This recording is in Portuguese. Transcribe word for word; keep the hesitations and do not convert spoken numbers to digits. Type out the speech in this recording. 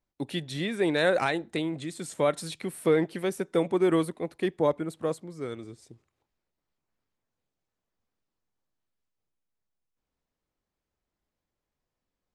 O que dizem, né? há- Tem indícios fortes de que o funk vai ser tão poderoso quanto o K-pop nos próximos anos, assim.